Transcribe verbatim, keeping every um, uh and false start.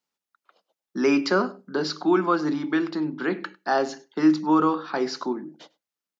Later, the school was rebuilt in brick as Hillsborough High School.